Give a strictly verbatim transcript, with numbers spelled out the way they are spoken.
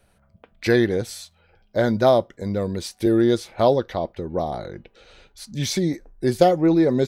Jadis end up in their mysterious helicopter ride. You see, is that really a